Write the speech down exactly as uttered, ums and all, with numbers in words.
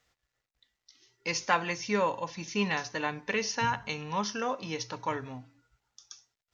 Estableció oficinas de la empresa en Oslo y Estocolmo.